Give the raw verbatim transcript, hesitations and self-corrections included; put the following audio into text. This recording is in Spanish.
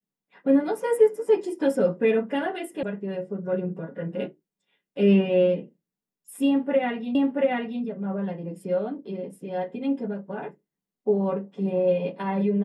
Bueno, no sé si esto sea chistoso, pero cada vez que hay un partido de fútbol importante, eh, siempre alguien, siempre alguien llamaba a la dirección y decía, tienen que evacuar porque hay una